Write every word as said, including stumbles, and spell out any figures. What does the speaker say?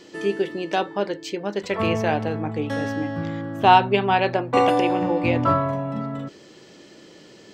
थी कुछ नहीं था, बहुत अच्छी बहुत अच्छा टेस्ट आ रहा था मकई का। इसमें साग भी हमारा दम पे तकरीबन हो गया था।